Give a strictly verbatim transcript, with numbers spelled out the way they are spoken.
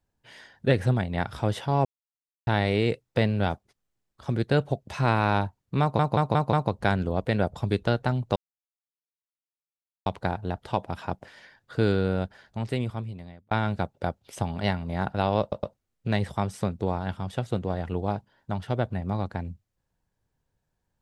เด็กสมัยเนี้ยเขาชอบใช้เป็นแบบคอมพิวเตอร์พกพามากกว่ามากกว่ามากกว่ามากกว่ากันหรือว่าเป็นแบบคอมพิวเตอร์ตั้งโต๊ะกับแล็ปท็อปอะครับคือน้องเจมีความเห็นยังไงบ้างกับแบบสองอย่างเนี้ยแล้วในความส่วนตัวในความชอบส่วนตัวอยากรู้ว่าน้องชอบแบบไหนมากกว่ากัน